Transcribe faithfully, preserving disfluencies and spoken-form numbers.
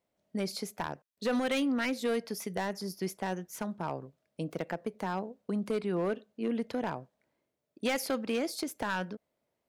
neste estado. Já morei em mais de oito cidades do estado de São Paulo, entre a capital, o interior e o litoral. E é sobre este estado